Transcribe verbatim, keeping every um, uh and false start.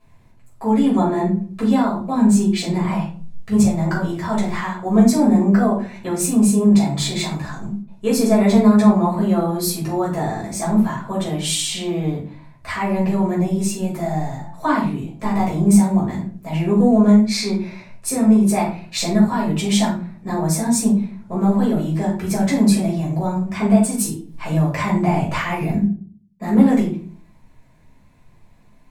鼓励我们不要忘记神的爱，并且能够依靠着他，我们就能够有信心展翅上腾。也许在人生当中，我们会有许多的想法，或者是他人给我们的一些的话语，大大的影响我们。但是如果我们是建立在神的话语之上，那我相信我们会有一个比较正确的眼光看待自己，还有看待他人。那 Melody